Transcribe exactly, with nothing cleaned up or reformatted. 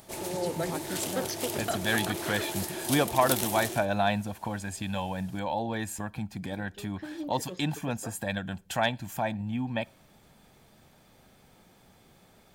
That's a very good question. We are part of the Wi-Fi Alliance, of course, as you know, and we're always working together to also influence the standard and trying to find new mechanisms